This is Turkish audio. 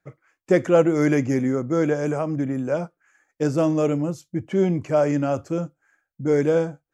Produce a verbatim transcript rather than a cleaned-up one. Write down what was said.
Tekrar öyle geliyor. Böyle elhamdülillah ezanlarımız bütün kainatı böyle